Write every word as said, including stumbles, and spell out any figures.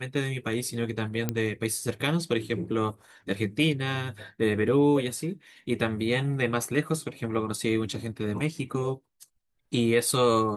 de mi país, sino que también de países cercanos, por ejemplo, de Argentina, de Perú y así, y también de más lejos, por ejemplo, conocí mucha gente de México y eso